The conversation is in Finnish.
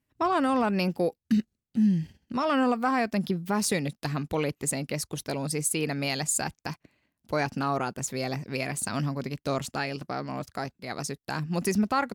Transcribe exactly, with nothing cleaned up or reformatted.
Mä alan olla niinku, mä alan olla vähän jotenkin väsynyt tähän poliittiseen keskusteluun siis siinä mielessä, että pojat nauraa tässä vielä vieressä. Onhan kuitenkin torstai-iltapäivä, mä luulen, että kaikkia väsyttää. Mutta siis mä tarkoitan